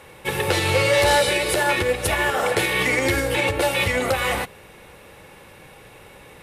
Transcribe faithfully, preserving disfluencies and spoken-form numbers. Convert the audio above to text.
Every time you're down, you can make it right.